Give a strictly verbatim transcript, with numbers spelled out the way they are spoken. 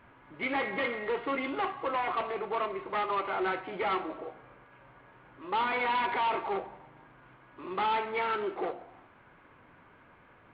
dina jañ nga sori lépp loo xam ne du borom bi subhanahu wa taala ci jaamu ko mbaa yaakaar ko mbaa ñaan ko